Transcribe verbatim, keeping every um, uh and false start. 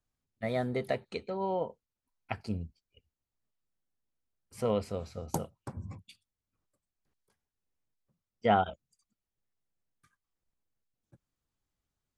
悩んでたけど、秋に。そうそうそうそう。じゃあ、